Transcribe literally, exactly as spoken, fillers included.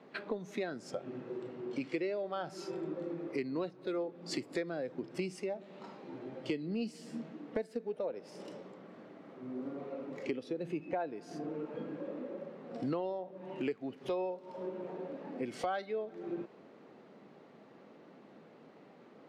confianza y creo más en nuestro sistema de justicia que en mis persecutores, que los señores fiscales no les gustó el fallo